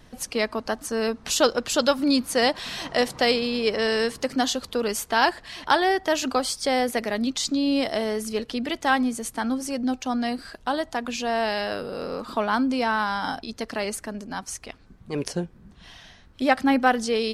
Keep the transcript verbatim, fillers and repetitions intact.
jako tacy przodownicy w, tej, w tych naszych turystach, ale też goście zagraniczni z Wielkiej Brytanii, ze Stanów Zjednoczonych, ale także Holandia i te kraje skandynawskie. Niemcy? Jak najbardziej